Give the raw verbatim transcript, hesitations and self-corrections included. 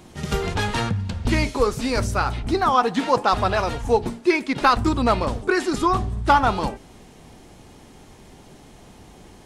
Quem cozinha sabe que na hora de botar a panela no fogo tem que estar tudo na mão. Precisou? Tá na mão.